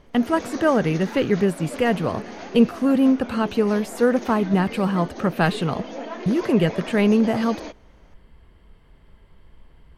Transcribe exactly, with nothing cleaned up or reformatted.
and flexibility to fit your busy schedule, including the popular Certified Natural Health Professional. You can get the training that helps